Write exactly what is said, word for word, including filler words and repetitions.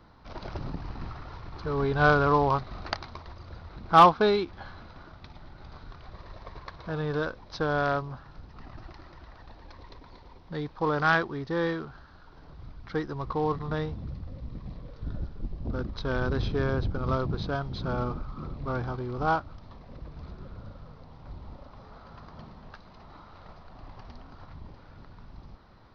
till we know they're all healthy. Any that um, need pulling out, we do treat them accordingly, but uh, this year it's been a low percent, so I'm very happy with that.